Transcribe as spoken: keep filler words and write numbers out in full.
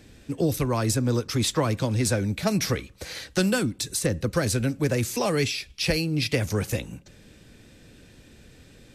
authorise a military strike on his own country. The note, said the president with a flourish, changed everything.